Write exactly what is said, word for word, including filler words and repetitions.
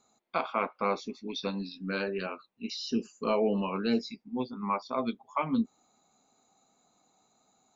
Axaṭer s ufus anezmar i aɣ-issufeɣ Umeɣlal si tmurt n Maṣer deg uxxam n Ṭṭaq.